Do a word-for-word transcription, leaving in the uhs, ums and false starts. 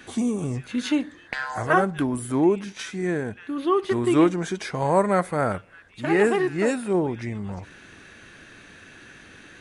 کی؟ چی چی؟ اولا دو زوج چیه؟ دو زوج دو زوج میشه چهار نفر. یه یه زوجیم ما.